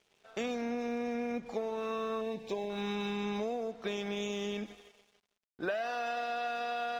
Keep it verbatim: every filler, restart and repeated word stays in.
إن كنتم موقنين. لا